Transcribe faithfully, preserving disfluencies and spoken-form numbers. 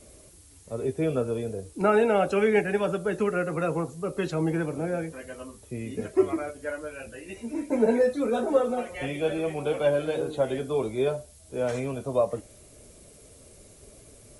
ਇੱਥੇ ਹੁੰਦਾ ਚੌਵੀ ਘੰਟੇ ਨਾ ਨਹੀਂ ਨਾ ਚੌਵੀ ਘੰਟੇ ਨਹੀਂ ਬਸ ਇੱਥੋਂ ਟਰੈਕਟਰ ਫੜਿਆ ਹੁਣ ਆਪੇ ਸ਼ਾਮੀ ਕਿਤੇ ਵੜਨਾ ਜਾ ਕੇ ਠੀਕ ਹੈ ਨਹੀਂ ਝੂਠ ਕਾ ਮਾਰਨਾ ਠੀਕ ਹੈ ਜੀ। ਮੁੰਡੇ ਪੈਸੇ ਛੱਡ ਕੇ ਦੌੜ ਗਏ ਆ ਤੇ ਅਸੀਂ ਹੁਣ ਇੱਥੋਂ ਵਾਪਸ